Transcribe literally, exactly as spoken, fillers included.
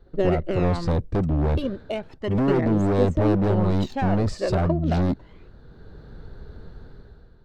quattro sette due due due, poi abbiamo i messaggi.